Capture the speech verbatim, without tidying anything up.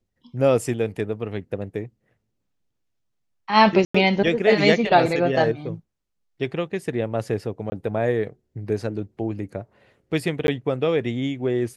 No, sí, lo entiendo perfectamente. Ah, Yo, pues mira, yo entonces tal vez creería sí que lo más agrego sería eso. también. Yo creo que sería más eso, como el tema de, de salud pública. Pues siempre y cuando averigües,